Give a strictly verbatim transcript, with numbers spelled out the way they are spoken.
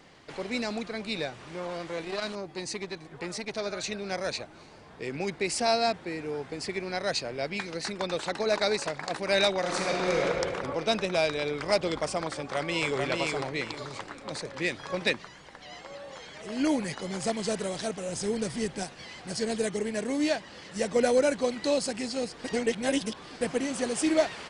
Corvina muy tranquila, no, en realidad no pensé que, te, pensé que estaba trayendo una raya, eh, muy pesada, pero pensé que era una raya. La vi recién cuando sacó la cabeza afuera del agua, recién la pude ver. Lo importante es la, el rato que pasamos entre amigos y la pasamos bien. No sé, bien, contento. El lunes comenzamos ya a trabajar para la segunda fiesta nacional de la Corvina Rubia y a colaborar con todos aquellos de una experiencia les sirva.